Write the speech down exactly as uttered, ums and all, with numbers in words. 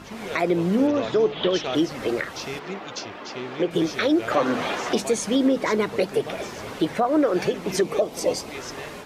einem nur so durch die Finger. Mit dem Einkommen ist es wie mit einer Bettdecke, die vorne und hinten zu kurz ist.